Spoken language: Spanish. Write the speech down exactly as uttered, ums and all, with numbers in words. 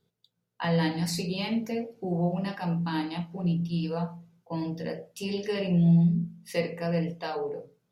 Al año siguiente hubo una campaña punitiva contra Til-Garimmun cerca del Tauro.